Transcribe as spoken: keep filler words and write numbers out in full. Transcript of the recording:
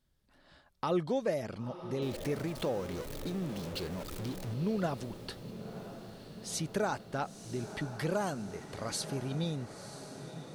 Al governo del territorio indigeno di Nunavut. Si tratta del più grande trasferimento